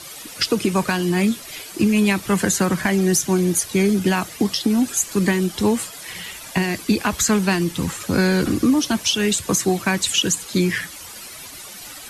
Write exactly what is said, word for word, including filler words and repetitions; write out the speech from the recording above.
sztuki wokalnej imienia profesor Haliny Słonickiej dla uczniów, studentów i absolwentów. Można przyjść, posłuchać wszystkich